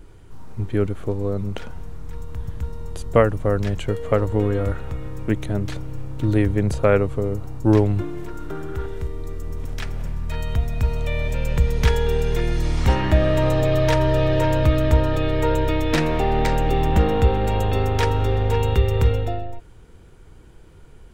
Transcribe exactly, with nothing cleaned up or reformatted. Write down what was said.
beautiful, and it's part of our nature, part of who we are. We can't live inside of a room.